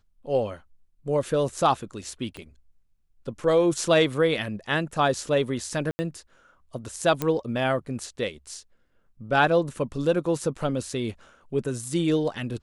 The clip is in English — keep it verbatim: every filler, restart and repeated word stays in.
Or, more philosophically speaking, the pro-slavery and anti-slavery sentiment of the several American states battled for political supremacy with a zeal and